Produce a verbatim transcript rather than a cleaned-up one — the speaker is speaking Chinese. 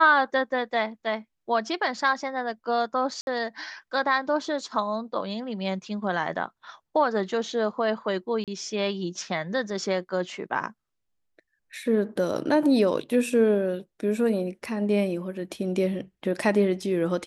啊，对对对对，我基本上现在的歌都是歌单都是从抖音里面听回来的，或者就是会回顾一些以前的这些歌曲吧。是的，那你有就是比如说你看电影或者听电视，就是看电视剧，然后听